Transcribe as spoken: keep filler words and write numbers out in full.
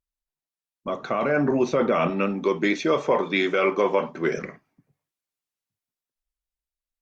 Mae Karen, Ruth ac Ann yn gobeithio hyfforddi fel gofodwyr.